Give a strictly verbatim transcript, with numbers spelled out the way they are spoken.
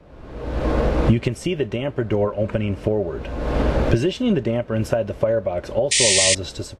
You can see the damper door opening forward. Positioning the damper inside the firebox also allows us to